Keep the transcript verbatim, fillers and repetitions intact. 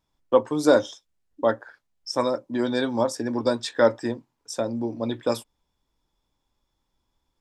Rapunzel. Bak sana bir önerim var. Seni buradan çıkartayım. Sen bu manipülasyon